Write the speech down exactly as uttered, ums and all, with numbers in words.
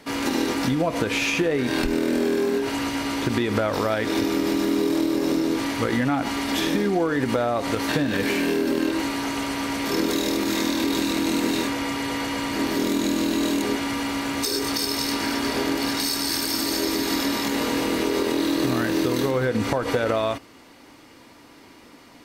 you want the shape to be about right, but you're not too worried about the finish. All right, so we'll go ahead and part that off.